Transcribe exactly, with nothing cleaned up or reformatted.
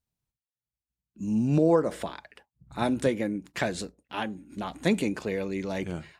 mortified. I'm thinking, because I'm not thinking clearly, like, yeah.